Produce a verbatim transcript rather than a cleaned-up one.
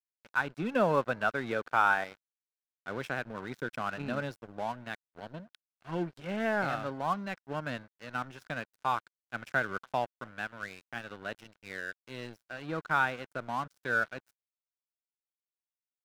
I do know of another yokai. I wish I had more research on it. Mm. Known as the long-necked woman. Oh yeah. And the long-necked woman, and I'm just gonna talk. I'm gonna try to recall from memory, kind of the legend here is a yokai. It's a monster. It's